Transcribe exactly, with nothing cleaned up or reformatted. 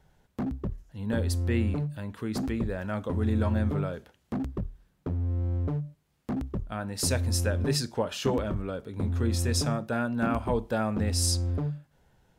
And you notice B, I increased B there. Now I've got really long envelope. And this second step, this is quite a short envelope. I can increase this down now, hold down this